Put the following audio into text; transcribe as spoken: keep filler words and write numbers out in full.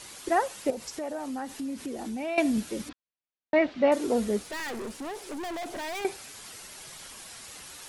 se observa más nítidamente. Puedes ver los detalles, ¿no? Es la letra E.